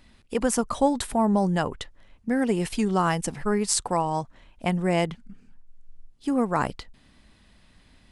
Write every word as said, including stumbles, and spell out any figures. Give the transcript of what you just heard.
It was a cold formal note, merely a few lines of hurried scrawl, and read, "You were right."